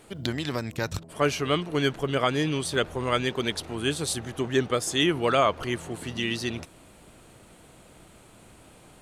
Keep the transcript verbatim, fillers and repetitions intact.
deux mille vingt-quatre. Franchement, pour une première année, nous c'est la première année qu'on a exposé, ça s'est plutôt bien passé. Voilà, après il faut fidéliser une